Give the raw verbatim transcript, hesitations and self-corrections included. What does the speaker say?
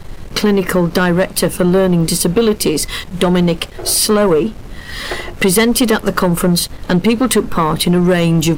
Clinical Director for Learning Disabilities, Dominic Slowey, presented at the conference, and people took part in a range of